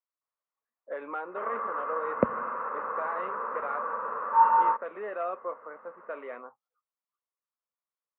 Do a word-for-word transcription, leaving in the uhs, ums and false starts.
El mando regional oeste está en Herat y está liderado por fuerzas italianas.